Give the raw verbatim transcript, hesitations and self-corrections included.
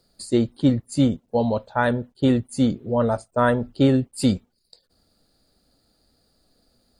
say kill T. One more time, kill T. One last time, kill T.